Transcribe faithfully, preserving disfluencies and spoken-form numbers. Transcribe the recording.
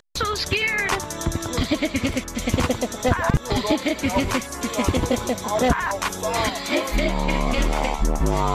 So scared.